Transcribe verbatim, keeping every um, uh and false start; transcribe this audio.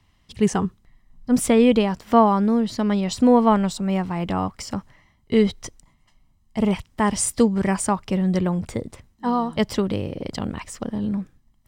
liksom. De säger ju det att vanor som man gör, små vanor som man gör varje dag också, uträttar stora saker under lång tid. Ja. Jag tror det är John Maxwell eller någon.